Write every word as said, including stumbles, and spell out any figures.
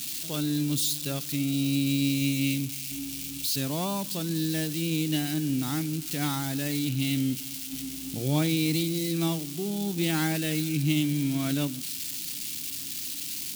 المستقيم صراط الذين أنعمت عليهم غير المغضوب عليهم ولا الضالين.